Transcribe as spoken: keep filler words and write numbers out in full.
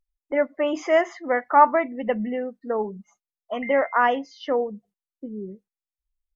Their faces were covered with the blue clothes, and their eyes showed fear.